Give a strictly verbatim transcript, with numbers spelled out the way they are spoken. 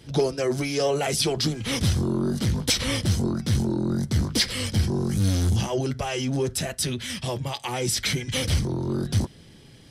Gonna realize your dream. I will buy you a tattoo of my ice cream.